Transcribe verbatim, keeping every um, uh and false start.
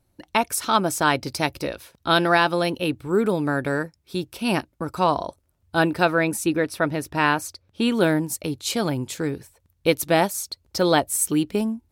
Ex-homicide detective, unraveling a brutal murder he can't recall. Uncovering secrets from his past, he learns a chilling truth. It's best to let sleeping